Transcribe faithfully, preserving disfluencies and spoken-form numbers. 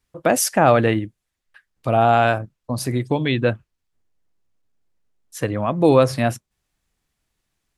pescar, olha aí, para conseguir comida. Seria uma boa, assim. as-